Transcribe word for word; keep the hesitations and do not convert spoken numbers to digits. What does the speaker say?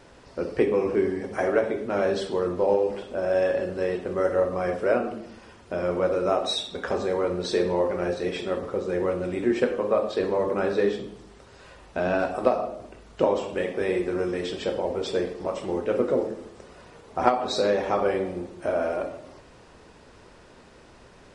that people who I recognise were involved uh, in the, the murder of my friend, uh, whether that's because they were in the same organisation or because they were in the leadership of that same organisation. Uh, and that does make the, the relationship obviously much more difficult. I have to say, having uh,